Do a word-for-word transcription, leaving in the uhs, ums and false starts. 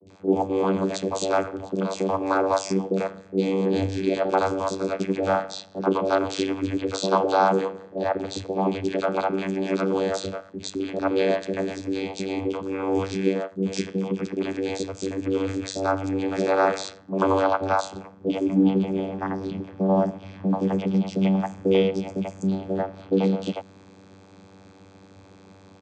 Uma boa noite mostraram como transformar o açúcar em energia para nossas atividades. Adotar um estilo de vida saudável é a principal medida para prevenir a doença, explica a médica residente em endocrinologia no Instituto de Previdência dos Servidores do Estado de Minas Gerais, Manuela Castro. E a família dele para os servidores, onde a gente tem uma coisa, uma coisa,